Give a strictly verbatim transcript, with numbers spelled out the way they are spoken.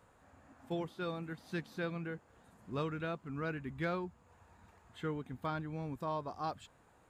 four cylinder, six cylinder, loaded up and ready to go. I'm sure we can find you one with all the options.